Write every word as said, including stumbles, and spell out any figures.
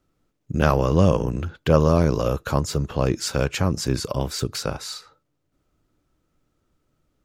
Now alone, Delilah contemplates her chances of success.